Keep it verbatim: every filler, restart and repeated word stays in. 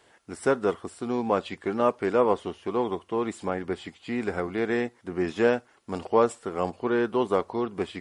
Li ser derxistin û maçîkirina pêlava sosyolog Doktor İsmaîl Beşikçî li Hewlêrê dibêje min xwest xemxurê doza Kurd Beşik